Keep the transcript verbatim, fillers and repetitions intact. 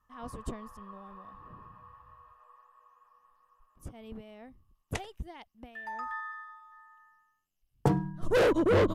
The house returns to normal. Teddy bear. Take that, bear.